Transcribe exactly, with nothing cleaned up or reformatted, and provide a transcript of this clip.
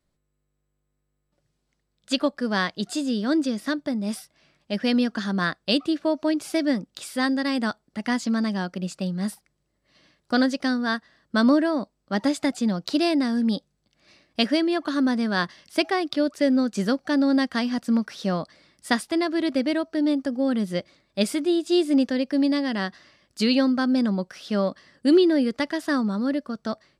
時刻はいちじよんじゅうさんぷんです。 エフエム 横浜 エイティフォーポイントセブン キス&ライド、高橋真奈がお送りしています。この時間は守ろう私たちの綺麗な海。 エフエム 横浜では世界共通の持続可能な開発目標サステナブルデベロップメントゴールズ エスディージーズ に取り組みながらじゅうよんばんめの目標海の豊かさを守ること